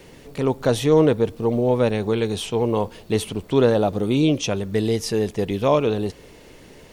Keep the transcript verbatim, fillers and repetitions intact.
Che l'occasione per promuovere quelle che sono le strutture della provincia, le bellezze del territorio, delle